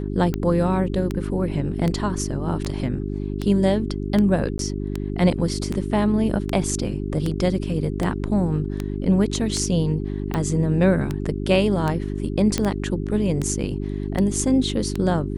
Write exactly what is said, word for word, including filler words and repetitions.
like Boiardo before him and Tasso after him, he lived and wrote, and it was to the family of Este that he dedicated that poem in which are seen, as in a mirror, the gay life, the intellectual brilliancy, and the sensuous love